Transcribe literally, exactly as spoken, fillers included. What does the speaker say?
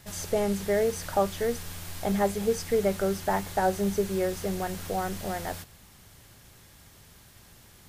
It spans various cultures and has a history that goes back thousands of years in one form or another.